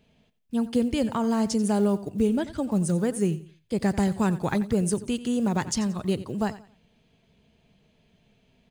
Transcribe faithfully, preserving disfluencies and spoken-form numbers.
Nhóm kiếm tiền online trên Zalo cũng biến mất không còn dấu vết gì. Kể cả tài khoản của anh tuyển dụng Tiki mà bạn Trang gọi điện cũng vậy.